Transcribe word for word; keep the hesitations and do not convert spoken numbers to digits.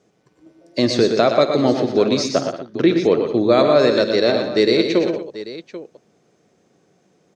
En su etapa como futbolista, Ripoll jugaba de lateral derecho.